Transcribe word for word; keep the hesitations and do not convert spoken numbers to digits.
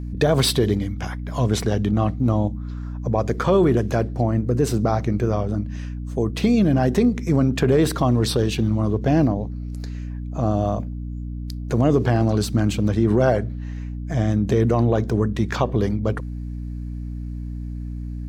devastating impact. Obviously, I did not know about the COVID at that point, but this is back in two thousand fourteen. And I think even today's conversation in one of the panel, uh, the one of the panelists mentioned that he read, and they don't like the word decoupling, but